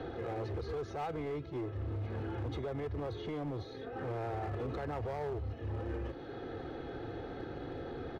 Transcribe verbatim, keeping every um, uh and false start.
As pessoas sabem aí que antigamente nós tínhamos uh, um carnaval